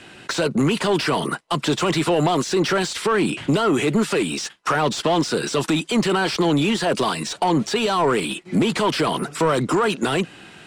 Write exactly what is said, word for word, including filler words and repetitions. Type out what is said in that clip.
At Meiklejohn, up to twenty-four months interest-free, no hidden fees. Proud sponsors of the international news headlines on T R E. Meiklejohn for a great night